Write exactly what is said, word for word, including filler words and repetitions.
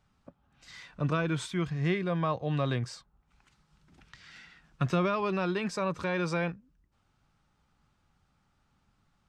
En draai dus stuur helemaal om naar links. En terwijl we naar links aan het rijden zijn,